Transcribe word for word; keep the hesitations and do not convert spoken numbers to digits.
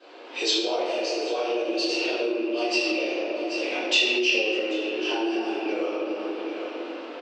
His wife is the violinist Helen Nightingale. They have two children, Hannah and Noah.